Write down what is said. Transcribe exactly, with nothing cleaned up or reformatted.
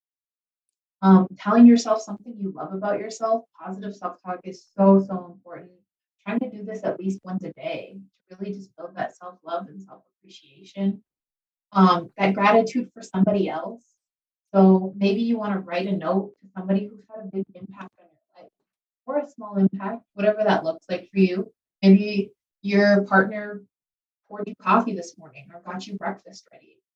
Um, telling yourself something you love about yourself, positive self-talk is so, so important. Trying to do this at least once a day to really just build that self-love and self-appreciation. Um, that gratitude for somebody else. So maybe you want to write a note to somebody who's had a big impact on your life or a small impact, whatever that looks like for you. Maybe your partner poured you coffee this morning or got you breakfast ready.